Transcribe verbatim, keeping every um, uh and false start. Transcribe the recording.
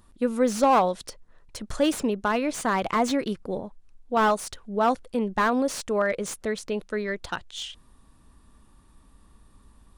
You've resolved to place me by your side as your equal, whilst wealth in boundless store is thirsting for your touch.